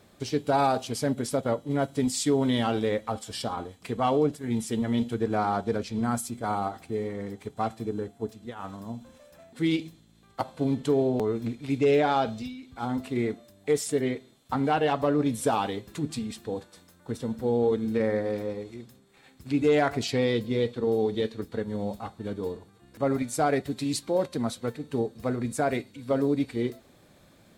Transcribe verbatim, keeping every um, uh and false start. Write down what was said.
società c'è sempre stata un'attenzione alle, al sociale, che va oltre l'insegnamento della, della ginnastica che, che parte del quotidiano, no? Qui appunto l'idea di anche essere, andare a valorizzare tutti gli sport, questa è un po' il, l'idea che c'è dietro, dietro il premio Aquila d'Oro. Valorizzare tutti gli sport, ma soprattutto valorizzare i valori che